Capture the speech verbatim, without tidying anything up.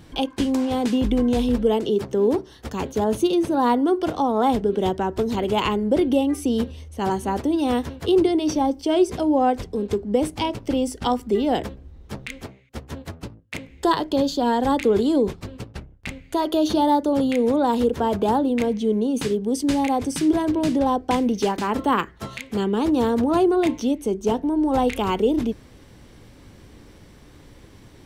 Aktingnya di dunia hiburan itu, Kak Chelsea Islan memperoleh beberapa penghargaan bergengsi, salah satunya Indonesia Choice Award untuk Best Actress of the Year. Kak Kesha Ratuliu. Kak Kesha Ratuliu lahir pada lima Juni seribu sembilan ratus sembilan puluh delapan di Jakarta. Namanya mulai melejit sejak memulai karir di